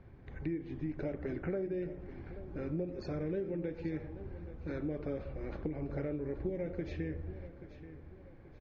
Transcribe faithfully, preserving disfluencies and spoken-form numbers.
ډیر جدي کار پیل کړی دی. نن سهارنۍ غونډه کې ما ته خپل همکارانو راپور راکړ چې